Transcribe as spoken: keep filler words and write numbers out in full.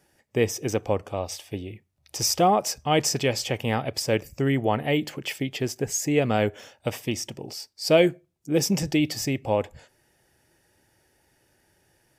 this is a podcast for you. To start, I'd suggest checking out episode three eighteen, which features the C M O of Feastables. So, listen to D two C Pod.